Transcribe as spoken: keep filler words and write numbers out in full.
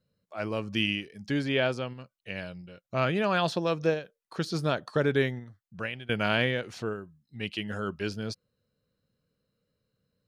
I love the enthusiasm. And, uh, you know, I also love that Chris is not crediting Brandon and I for making her business.